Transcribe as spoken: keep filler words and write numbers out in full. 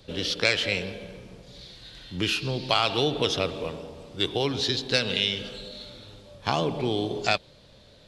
discussing Vishnu Padopasarpana. The whole system is how to